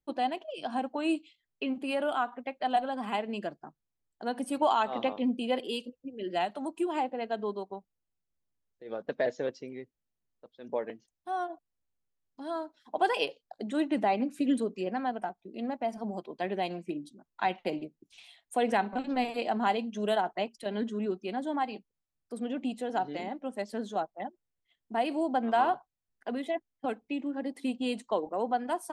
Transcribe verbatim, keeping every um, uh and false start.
होता है ना कि हर कोई इंटीरियर आर्किटेक्ट अलग अलग हायर नहीं करता। अगर किसी को हाँ आर्किटेक्ट हाँ, इंटीरियर एक में ही मिल जाए तो वो क्यों हायर करेगा दो दो को। सही बात है, पैसे बचेंगे, सबसे इम्पोर्टेंट। हाँ। हाँ। और पता है, जो डिजाइनिंग फील्ड्स होती है ना, मैं बताती हूँ, इनमें पैसा बहुत होता है डिजाइनिंग फील्ड्स में, I tell you. For example, मैं हमारे एक जूरर आता है, एक्सटर्नल जूरी होती है ना जो हमारी, तो उसमें जो टीचर्स आते हम्म। हैं, प्रोफेसर जो आते हैं, भाई वो हाँ बंदा हाँ। अभी शायद थर्टी टू थर्टी थ्री की एज का होगा वो बंदा,